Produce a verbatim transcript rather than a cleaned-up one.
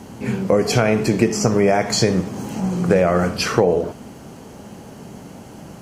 or trying to get some reaction, they are a troll.